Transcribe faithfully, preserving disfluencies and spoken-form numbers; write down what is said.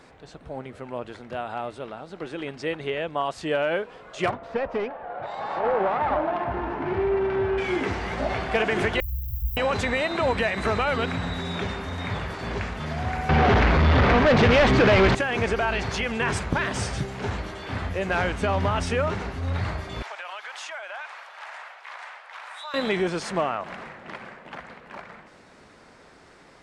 Disappointing from Rogers and Dalhausser. Allows the Brazilians in here. Marcio, jump setting. Oh, wow. Could have been forgiven. You're watching the indoor game for a moment. I mentioned yesterday he was telling us about his gymnast past in the hotel, Marcio. Put it on a good show, that. Finally, there's a smile.